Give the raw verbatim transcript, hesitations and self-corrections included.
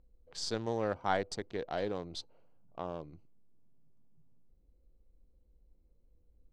similar high ticket items, um,